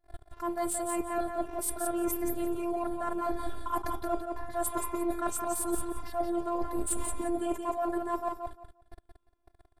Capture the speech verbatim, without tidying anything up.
Қандай сыңайдағы түпнұсқасы естілгенде орындарынан атып тұрып, жастықпен қарсыласып, жауынгау түйсіз міндет табанындағы